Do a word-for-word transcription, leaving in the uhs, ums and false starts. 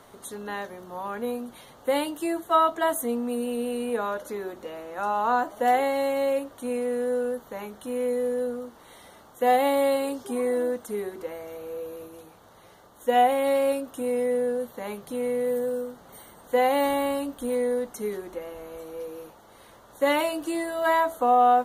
Each and every morning. Thank you for blessing me all today. Oh, thank you, thank you, thank you today. Thank you, thank you, thank you today. Thank you for